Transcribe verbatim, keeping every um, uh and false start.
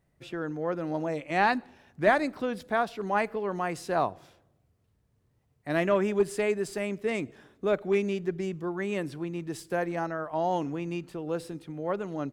here in more than one way. And that includes Pastor Michael or myself. And I know he would say the same thing. Look, we need to be Bereans. We need to study on our own. We need to listen to more than one